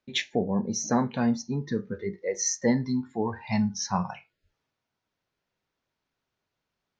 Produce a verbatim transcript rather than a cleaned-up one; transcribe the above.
Each form is sometimes interpreted as standing for hands high.